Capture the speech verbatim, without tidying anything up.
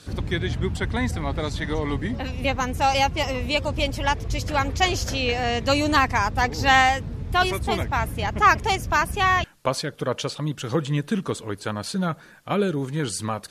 To kiedyś był przekleństwem, a teraz się go lubi? Wie pan co, ja w wieku pięciu lat czyściłam części do Junaka, także to jest, to jest pasja. Tak, to jest pasja. Pasja, która czasami przechodzi nie tylko z ojca na syna, ale również z matki